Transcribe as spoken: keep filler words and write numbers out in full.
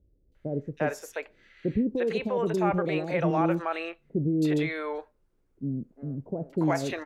That it's just, that like, it's just like the people, the people at the top are being paid a lot of money to do, to do question, question